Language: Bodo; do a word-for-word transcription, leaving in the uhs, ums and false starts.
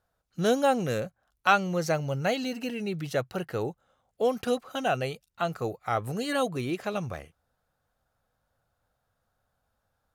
नों आंनो आं मोजां मोन्नाय लिरगिरिनि बिजाबफोरखौ अनथोब होनानै आंखौ आबुङै राव गैयै खालामबाय।